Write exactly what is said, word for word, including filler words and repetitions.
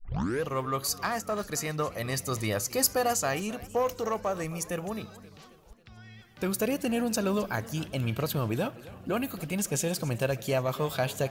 Roblox ha estado creciendo en estos días. ¿Qué esperas a ir por tu ropa de míster Bunny? ¿Te gustaría tener un saludo aquí en mi próximo video? Lo único que tienes que hacer es comentar aquí abajo hashtag